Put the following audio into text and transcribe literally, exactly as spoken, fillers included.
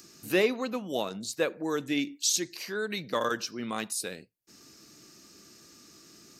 They were the ones that were the security guards, we might say.